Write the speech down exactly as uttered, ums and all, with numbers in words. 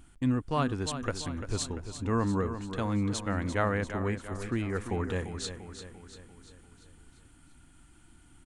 In reply to this pressing epistle, Durham wrote, telling Miss Berengaria to wait for three or four days.